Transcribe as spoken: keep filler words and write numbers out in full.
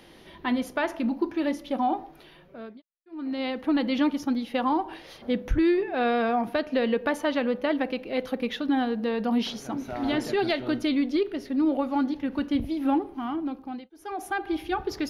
Un espace qui est beaucoup plus respirant. Euh, bien plus, on est, plus on a des gens qui sont différents et plus euh, en fait, le, le passage à l'hôtel va être quelque chose d'enrichissant. Bien sûr, il y a le côté ludique parce que nous, on revendique le côté vivant. Hein, donc, on est tout ça en simplifiant puisque